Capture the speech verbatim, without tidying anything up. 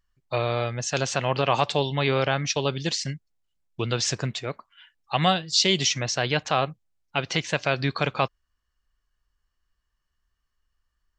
Ee, mesela sen orada rahat olmayı öğrenmiş olabilirsin. Bunda bir sıkıntı yok. Ama şey düşün, mesela yatağın abi tek seferde yukarı kat